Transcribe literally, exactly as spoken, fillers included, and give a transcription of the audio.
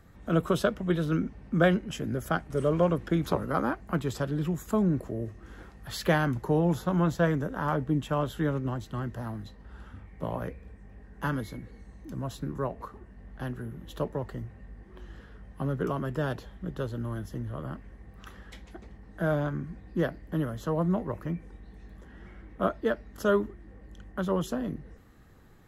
And of course that probably doesn't mention the fact that a lot of people, sorry about that, I just had a little phone call, a scam call, someone saying that I've been charged three hundred ninety-nine pounds by Amazon. I mustn't rock, Andrew, stop rocking. I'm a bit like my dad, that does annoying things like that. Um, yeah, anyway, so I'm not rocking. Uh, yeah, so as I was saying,